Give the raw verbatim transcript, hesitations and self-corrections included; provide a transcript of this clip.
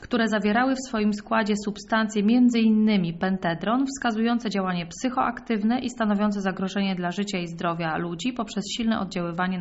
które zawierały w swoim składzie substancje między innymi pentedron, wskazujące działanie psychoaktywne i stanowiące zagrożenie dla życia i zdrowia ludzi poprzez silne oddziaływanie